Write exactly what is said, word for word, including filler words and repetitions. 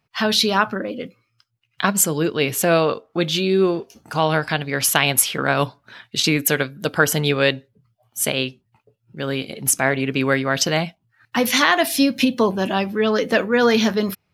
how she operated. Absolutely. So would you call her kind of your science hero? Is she sort of the person you would say really inspired you to be where you are today? I've had a few people that I really, that really have influenced